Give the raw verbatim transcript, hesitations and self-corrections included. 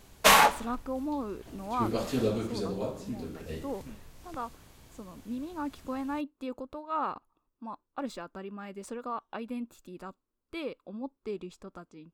辛く思うのはそうだと思うんだけど、ただその耳が聞こえないっていうことが、まあ、ある種当たり前で、それがアイデンティティだって思っている人たちに